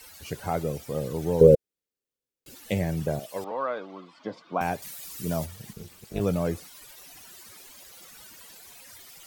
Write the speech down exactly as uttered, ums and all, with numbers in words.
Chicago for Aurora. And uh, Aurora was just flat, you know, Illinois.